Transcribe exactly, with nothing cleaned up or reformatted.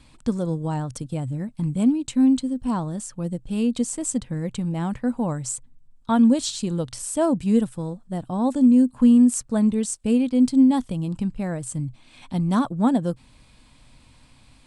a little while together, and then returned to the palace, where the page assisted her to mount her horse, on which she looked so beautiful that all the new queen's splendors faded into nothing in comparison, and not one of the